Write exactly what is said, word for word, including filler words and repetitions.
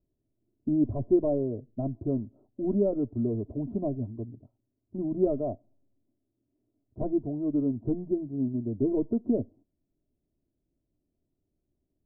이 밧세바의 남편 우리아를 불러서 동침하게 한 겁니다. 근데 우리아가 자기 동료들은 전쟁 중에 있는데 내가 어떻게